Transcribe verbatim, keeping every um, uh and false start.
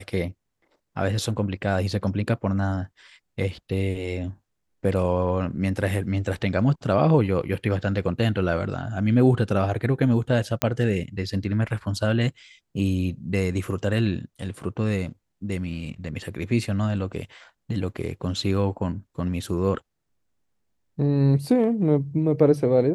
que a veces son complicadas y se complica por nada. Este, pero mientras, el- mientras tengamos trabajo, yo, yo estoy bastante contento, la verdad. A mí me gusta trabajar, creo que me gusta esa parte de, de sentirme responsable y de disfrutar el, el fruto de, de mi, de mi sacrificio, ¿no? De lo que, de lo que consigo con, con mi sudor. Mm, sí, me, me parece válido.